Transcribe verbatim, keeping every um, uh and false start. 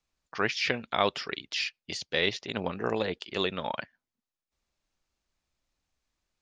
Christian Outreach is based in Wonder Lake, Illinois.